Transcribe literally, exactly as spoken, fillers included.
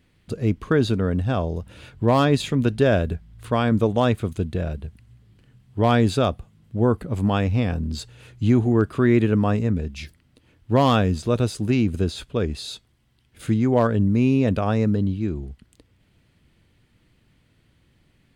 a prisoner in hell. Rise from the dead, for I am the life of the dead. Rise up, work of my hands, you who were created in my image. Rise, let us leave this place, for you are in me and I am in you.